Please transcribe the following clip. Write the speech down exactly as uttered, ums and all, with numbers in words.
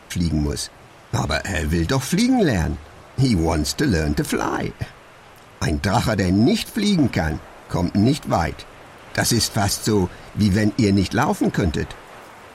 fliegen muss. Aber er will doch fliegen lernen. He wants to learn to fly. Ein Drache, der nicht fliegen kann, kommt nicht weit. Das ist fast so, wie wenn ihr nicht laufen könntet.